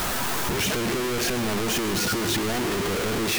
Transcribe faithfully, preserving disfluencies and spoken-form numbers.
Ustelkeria zen nagusi diskurtsioan eta herri